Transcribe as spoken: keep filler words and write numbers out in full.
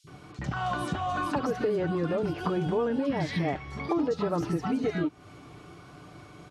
Ako ste jedni od onih koji vole nejasne, onda će vam se svidjeti